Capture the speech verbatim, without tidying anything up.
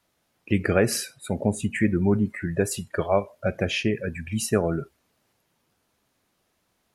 Les graisses sont constituées de molécules d'acide gras attachées à du glycérol.